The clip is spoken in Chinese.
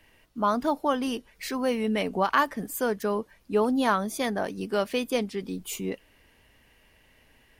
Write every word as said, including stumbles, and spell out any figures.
芒特霍利是位于美国阿肯色州犹尼昂县的一个非建制地区。